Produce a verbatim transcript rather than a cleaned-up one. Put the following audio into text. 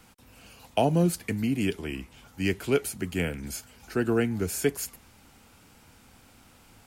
Almost immediately, the eclipse begins, triggering the sixth